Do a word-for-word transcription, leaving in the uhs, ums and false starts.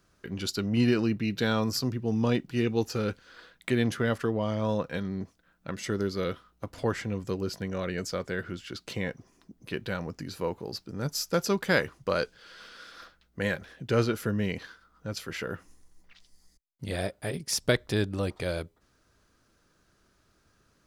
and just immediately beat down. Some people might be able to get into after a while, and I'm sure there's a, a portion of the listening audience out there who's just can't get down with these vocals, and that's that's okay. But man, it does it for me, that's for sure. Yeah, I expected like a